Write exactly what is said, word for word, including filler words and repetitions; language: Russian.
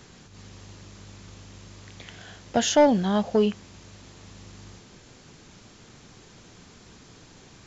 пошел на хуй